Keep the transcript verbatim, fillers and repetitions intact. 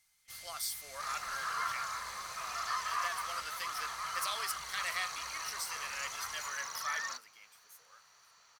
plus for Honorable Mention. Uh, and that's one of the things that has always kind of had me interested in it. I just never had tried one of the games before.